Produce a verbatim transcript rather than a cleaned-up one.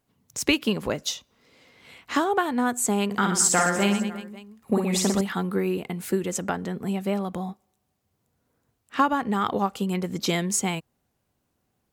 Speaking of which, how about not saying I'm starving when you're simply hungry and food is abundantly available? How about not walking into the gym saying,